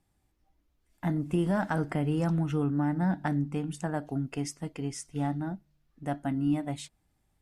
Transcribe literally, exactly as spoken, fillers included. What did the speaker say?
Antiga alqueria musulmana en temps de la conquesta cristiana depenia de Xert.